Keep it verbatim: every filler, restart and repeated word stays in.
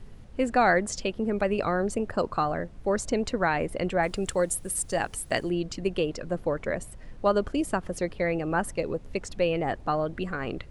His guards, taking him by the arms and coat collar, forced him to rise and dragged him towards the steps that lead to the gate of the fortress, while the police officer carrying a musket with fixed bayonet followed behind.